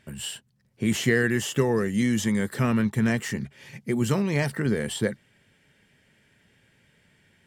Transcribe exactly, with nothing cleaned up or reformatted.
He shared his story using a common connection. It was only after this that